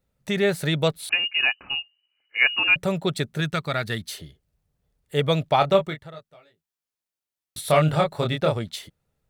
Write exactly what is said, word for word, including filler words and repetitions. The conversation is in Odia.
ଥିରେ ଶ୍ରୀବତ୍ସଙ୍କୁ ଚିତ୍ରିତ କରାଯାଇଛି ଏବଂ ପାଦପୀଠର ତଳେ ଷଣ୍ଢ ଖୋଦିତ ହୋଇଛି ।